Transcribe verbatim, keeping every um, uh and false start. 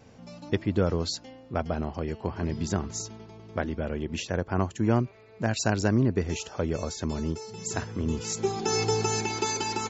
اپیداروس و بناهای کهن بیزانس، ولی برای بیشتر پناهجویان در سرزمین بهشت‌های آسمانی سهمی نیست.